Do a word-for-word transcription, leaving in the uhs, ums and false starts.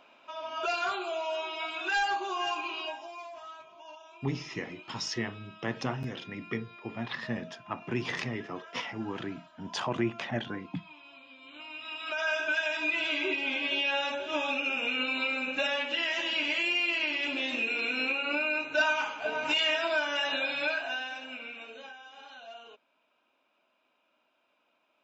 Weithiau pasai am bedair neu bump o ferched a breichiau fel cewri yn torri cerrig.